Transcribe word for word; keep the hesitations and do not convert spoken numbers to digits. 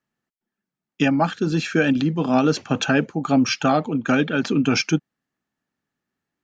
Er machte sich für ein liberales Parteiprogramm stark und galt als Unterstützer